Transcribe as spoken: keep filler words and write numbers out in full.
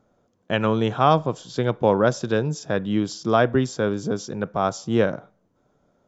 and only half of Singapore residents had used library services in the past year